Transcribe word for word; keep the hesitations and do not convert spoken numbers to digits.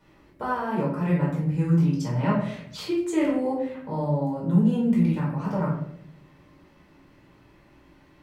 빠 역할을 맡은 배우들 있잖아요. 실제로 어, 농인들이라고 하더라고요.